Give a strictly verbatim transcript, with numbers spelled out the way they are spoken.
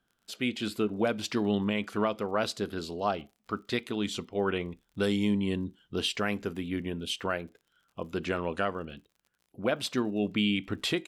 speeches that Webster will make throughout the rest of his life, particularly supporting the Union, the strength of the Union, the strength of the general government. Webster will be particularly